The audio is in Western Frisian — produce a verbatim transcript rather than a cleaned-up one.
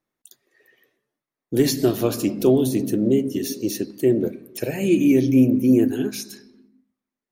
Witst noch watst dy tongersdeitemiddei yn septimber trije jier lyn dien hast?